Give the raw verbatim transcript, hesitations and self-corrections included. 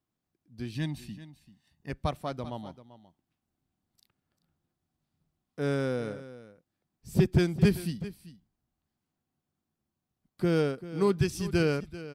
de jeunes filles et parfois de mamans. Euh, c'est un défi que nos décideurs